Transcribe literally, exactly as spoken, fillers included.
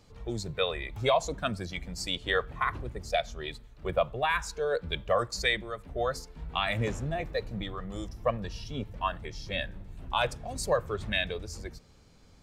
posability. He also comes, as you can see here, packed with accessories, with a blaster, the Darksaber, of course, uh, and his knife that can be removed from the sheath on his shin. Uh, it's also our first Mando. This is